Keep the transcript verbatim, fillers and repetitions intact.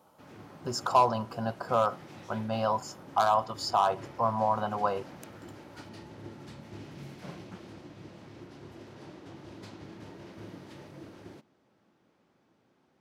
This calling can occur when males are out of sight or more than away.